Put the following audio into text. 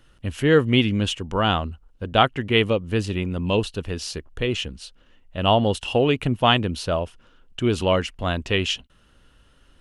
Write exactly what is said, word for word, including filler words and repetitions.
In fear of meeting Mister Brown, the doctor gave up visiting the most of his sick patients and almost wholly confined himself to his large plantation.